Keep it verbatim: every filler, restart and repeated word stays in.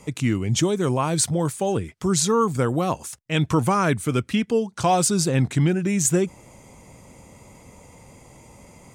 like you enjoy their lives more fully, preserve their wealth, and provide for the people, causes, and communities they